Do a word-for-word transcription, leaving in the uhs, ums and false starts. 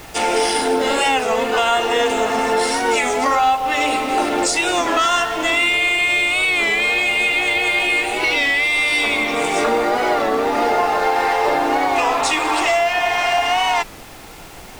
Little by little, you brought me to my knees. Don't you care?